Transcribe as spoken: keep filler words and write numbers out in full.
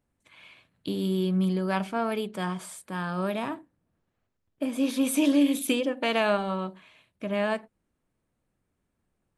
Y mi lugar favorito hasta ahora es difícil de decir, pero creo